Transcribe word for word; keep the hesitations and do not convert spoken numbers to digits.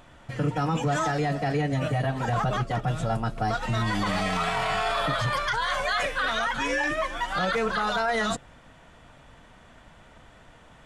Terutama buat kalian-kalian yang jarang mendapat ucapan selamat pagi. Oke, pertama-tama yang